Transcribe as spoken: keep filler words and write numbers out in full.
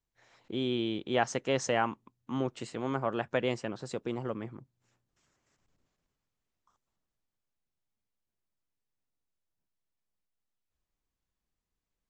y, y hace que sea muchísimo mejor la experiencia. No sé si opinas lo mismo.